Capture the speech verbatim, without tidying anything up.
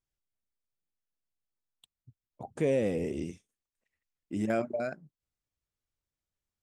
Ok. Y ahora,